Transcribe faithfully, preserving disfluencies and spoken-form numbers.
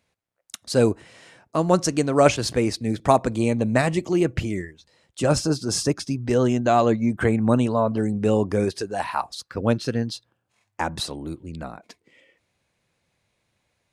So um, once again, the Russia space news propaganda magically appears just as the sixty billion dollars Ukraine money laundering bill goes to the House. Coincidence? Absolutely not.